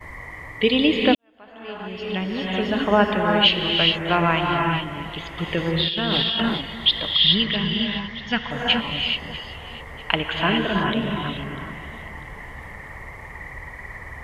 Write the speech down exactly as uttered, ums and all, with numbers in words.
Перелистывая последнюю страницу захватывающего повествования, испытываешь жалость, что книга закончилась. Александра Маринина.